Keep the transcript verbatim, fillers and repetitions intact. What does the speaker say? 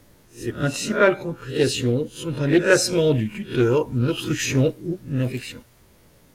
Ses principales complications sont un déplacement du tuteur, une obstruction ou une infection.